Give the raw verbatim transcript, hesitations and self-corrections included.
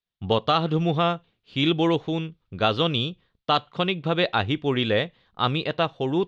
বতাহ ধুমুহা, শিল বৰষুণ, গাজনি তাৎক্ষণিকভাৱে আহি পৰিলে আমি এটা সৰু